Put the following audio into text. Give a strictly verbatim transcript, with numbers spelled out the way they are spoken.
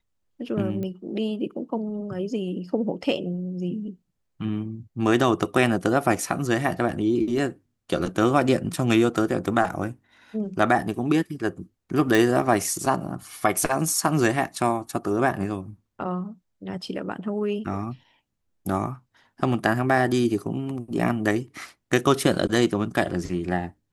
Nói chung là Ừ. mình đi thì cũng không ấy gì, không hổ thẹn gì. Ừ. Mới đầu tớ quen là tớ đã vạch sẵn giới hạn cho bạn ý, ý là kiểu là tớ gọi điện cho người yêu tớ để tớ bảo ấy, Ừ. là bạn thì cũng biết là lúc đấy đã vạch sẵn vạch sẵn sẵn giới hạn cho cho tớ bạn ấy rồi. Ờ, là chỉ là bạn thôi. Đó. Đó. Hôm mùng tám tháng ba đi thì cũng đi ăn đấy. Cái câu chuyện ở đây tôi muốn kể là gì, là